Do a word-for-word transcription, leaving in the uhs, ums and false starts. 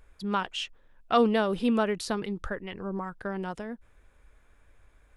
much. Oh no, he muttered some impertinent remark or another.